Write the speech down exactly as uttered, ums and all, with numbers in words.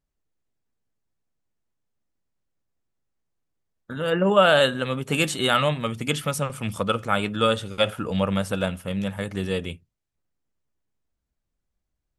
اللي هو لما بيتاجرش، يعني هو ما بيتاجرش مثلا في المخدرات العادية، اللي هو شغال في القمار مثلا، فاهمني الحاجات اللي زي دي.